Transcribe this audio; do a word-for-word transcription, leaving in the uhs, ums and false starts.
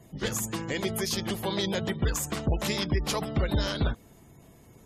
Best. Anything she do for me, not the best. Okay, they chop banana.